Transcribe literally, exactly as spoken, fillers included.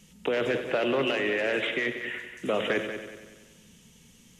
puede afectarlo, la idea es que lo afecte.